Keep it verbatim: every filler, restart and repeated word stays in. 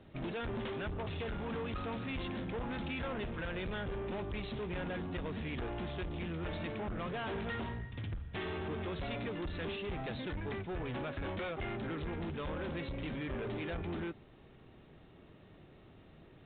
Boudin, n'importe quel boulot il s'en fiche, pourvu qu'il en ait plein les mains. Mon pistou vient d'haltérophile, tout ce qu'il veut c'est qu'on l'engage. Faut aussi que vous sachiez qu'à ce propos il m'a fait peur le jour où dans le vestibule il a voulu